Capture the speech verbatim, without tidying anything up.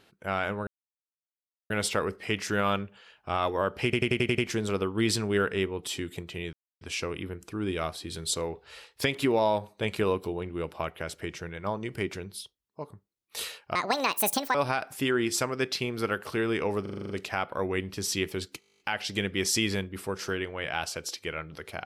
uh, and we're going to start with Patreon, uh, where our patrons are the reason we are able to continue the show even through the off season. So thank you all. Thank you, local Winged Wheel podcast patron, and all new patrons. Welcome. Uh, uh, Wingnut says tinfoil hat theory. Some of the teams that are clearly over the, the cap are waiting to see if there's actually going to be a season before trading away assets to get under the cap.